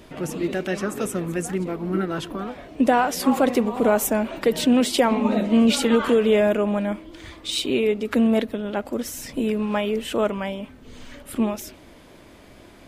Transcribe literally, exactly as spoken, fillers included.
Posibilitatea aceasta să înveți limba română la școală? Da, sunt foarte bucuroasă, căci nu știam niște lucruri în română și de când merg la curs e mai ușor, mai frumos.